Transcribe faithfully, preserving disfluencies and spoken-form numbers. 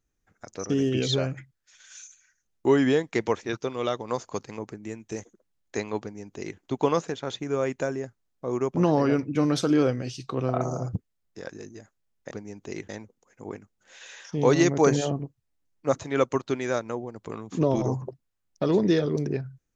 La Torre de Sí, Pisa. eso. Muy bien, que por cierto no la conozco, tengo pendiente, tengo pendiente ir. ¿Tú conoces? ¿Has ido a Italia, a Europa en No, yo, general? yo no he salido de México, la Ah, verdad. ya, ya, ya. Tengo pendiente ir. Bueno, bueno, bueno. Sí, no, Oye, no he pues tenido. no has tenido la oportunidad, ¿no? Bueno, pues en un futuro. No, algún Sí. día, algún día.